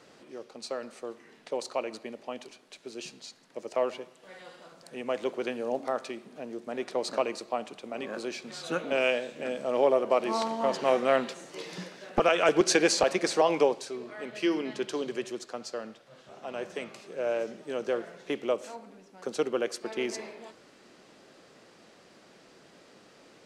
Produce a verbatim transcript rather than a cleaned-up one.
your concern for close colleagues being appointed to positions of authority. You might look within your own party, and you have many close colleagues appointed to many yeah. positions uh, uh, and a whole lot of bodies across Northern Ireland. But I, I would say this: I think it's wrong, though, to impugn the two individuals concerned. And I think uh, you know they're people of considerable expertise.